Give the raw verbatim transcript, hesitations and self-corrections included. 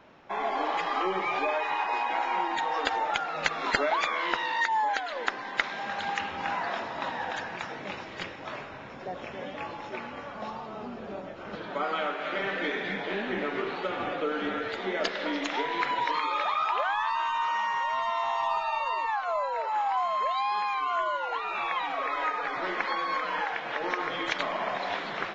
Finally, our champion, entry number seven thirty, C F C James.